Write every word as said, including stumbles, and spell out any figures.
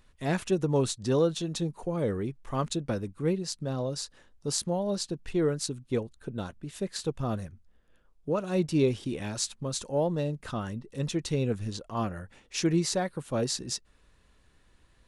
After the most diligent inquiry, prompted by the greatest malice, the smallest appearance of guilt could not be fixed upon him. What idea, he asked, must all mankind entertain of his honor, should he sacrifice his